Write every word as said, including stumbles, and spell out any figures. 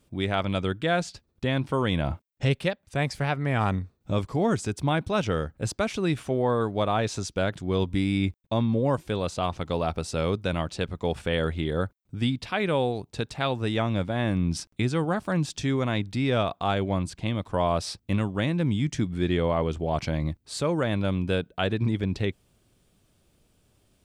we have another guest, Dan Farina. Hey, Kip. Thanks for having me on. Of course, it's my pleasure, especially for what I suspect will be a more philosophical episode than our typical fare here. The title, To Tell the Young of Ends, is a reference to an idea I once came across in a random YouTube video I was watching. So random that I didn't even take